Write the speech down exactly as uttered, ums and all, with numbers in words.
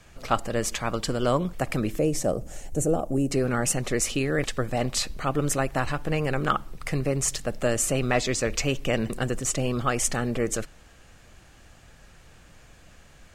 Clot that has travelled to the lung, that can be fatal. There's a lot we do in our centres here to prevent problems like that happening, and I'm not convinced that the same measures are taken under the same high standards of